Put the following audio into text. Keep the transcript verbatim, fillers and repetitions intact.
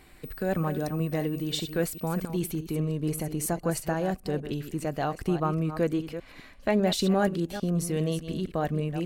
Kör Magyar Művelődési Központ díszítőművészeti szakosztálya több évtizede aktívan működik. Fenyvesi Margit hímző népi iparművész